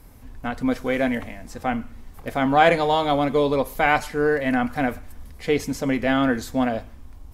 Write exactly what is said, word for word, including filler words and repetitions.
Not too much weight on your hands. If I'm if I'm riding along, I want to go a little faster and I'm kind of chasing somebody down or just want to